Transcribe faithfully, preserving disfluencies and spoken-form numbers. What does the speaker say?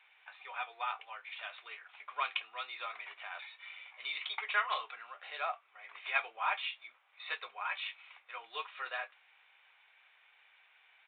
you'll have a lot larger tasks later. Your grunt can run these automated tasks, and you just keep your terminal open and hit up, right? If you have a watch, you set the watch, it'll look for that